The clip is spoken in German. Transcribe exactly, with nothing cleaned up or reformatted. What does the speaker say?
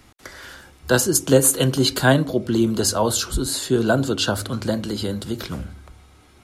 Das ist letztendlich kein Problem des Ausschusses für Landwirtschaft und ländliche Entwicklung.